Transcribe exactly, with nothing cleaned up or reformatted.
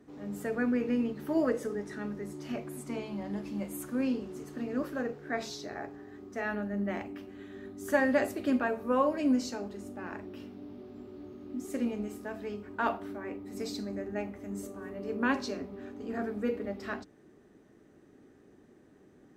And so when we're leaning forwards all the time with this texting and looking at screens, it's putting an awful lot of pressure down on the neck. So let's begin by rolling the shoulders back. I'm sitting in this lovely upright position with a lengthened spine, and imagine that you have a ribbon attached